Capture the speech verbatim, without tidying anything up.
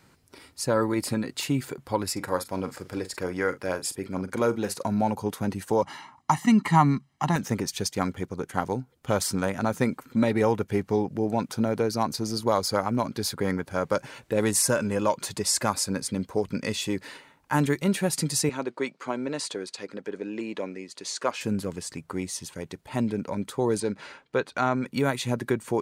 Sarah Wheaton, Chief Policy Correspondent for Politico Europe there, speaking on The Globalist on Monocle twenty-four. I think, um, I don't think it's just young people that travel, personally, and I think maybe older people will want to know those answers as well, so I'm not disagreeing with her, but there is certainly a lot to discuss and it's an important issue. Andrew, interesting to see how the Greek Prime Minister has taken a bit of a lead on these discussions. Obviously, Greece is very dependent on tourism, but um, you actually had the good fortune